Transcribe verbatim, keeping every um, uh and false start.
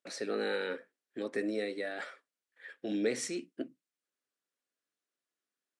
Barcelona no tenía ya un Messi.